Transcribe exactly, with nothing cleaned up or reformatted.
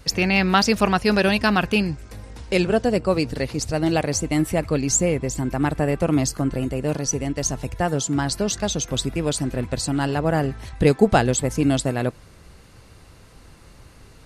Tiene más información Verónica Martín. El brote de COVID registrado en la residencia Colisée de Santa Marta de Tormes, con treinta y dos residentes afectados, más dos casos positivos entre el personal laboral, preocupa a los vecinos de la localidad.